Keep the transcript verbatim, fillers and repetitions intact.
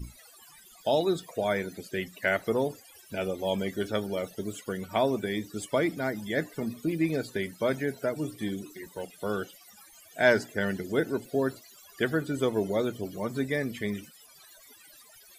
All is quiet at the state capitol, now that lawmakers have left for the spring holidays, despite not yet completing a state budget that was due April first. As Karen DeWitt reports, differences over whether to once again change